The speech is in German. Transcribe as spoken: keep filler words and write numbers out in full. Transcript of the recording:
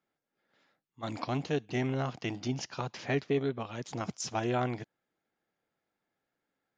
Man konnte demnach den Dienstgrad Feldwebel bereits nach zwei Jahren